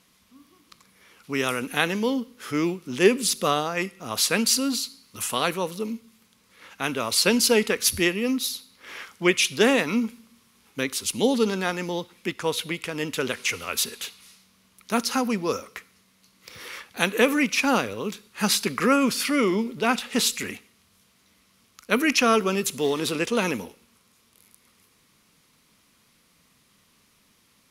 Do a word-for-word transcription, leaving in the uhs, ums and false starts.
We are an animal who lives by our senses, the five of them, and our sensate experience, which then makes us more than an animal because we can intellectualize it. That's how we work. And every child has to grow through that history. Every child, when it's born, is a little animal.